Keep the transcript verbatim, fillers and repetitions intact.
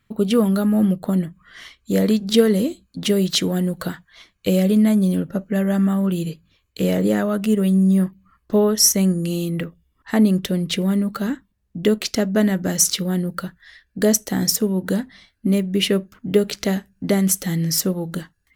okugiwongamu omukono yali Jole Joy Kiwanuka eyali nannyini olupapula lw'amawulire eyali awagirwa ennyo Paul Sengendo, Hannington Kiwanuka, Doctor Barnabas Kiwanuka, Gaston Nsubuga ne Bishop Doctor Dunstan Nsubuga.